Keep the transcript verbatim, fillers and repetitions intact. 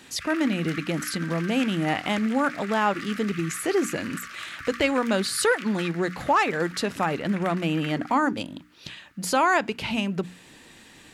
discriminated against in Romania and weren't allowed even to be citizens, but they were most certainly required to fight in the Romanian army. Tzara became the